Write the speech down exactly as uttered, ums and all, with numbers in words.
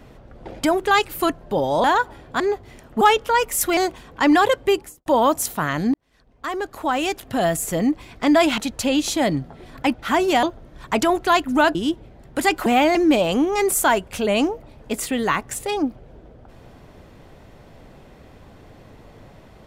Don't like football, and quite like swim. I'm not a big sports fan. I'm a quiet person, and I agitation. I yell. I don't like rugby, but I swimming and cycling. It's relaxing.